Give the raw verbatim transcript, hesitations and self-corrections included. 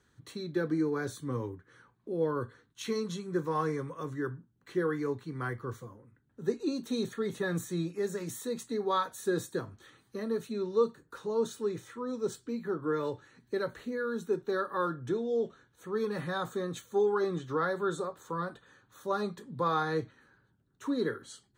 T W S mode or changing the volume of your karaoke microphone. The E T three ten C is a sixty watt system, and if you look closely through the speaker grill, it appears that there are dual three and a half inch full range drivers up front, flanked by tweeters.